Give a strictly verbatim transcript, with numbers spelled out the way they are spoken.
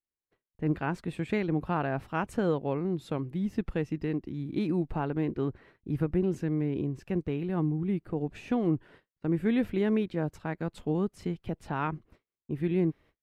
Den græske socialdemokrat er frataget rollen som vicepræsident i E U-parlamentet i forbindelse med en skandale om mulig korruption, som ifølge flere medier trækker tråde til Katar. Ifølge en